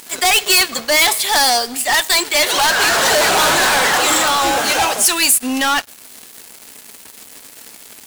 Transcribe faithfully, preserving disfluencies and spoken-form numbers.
They give the best hugs. I think that's why people put him on the earth, you know. You know, so he's not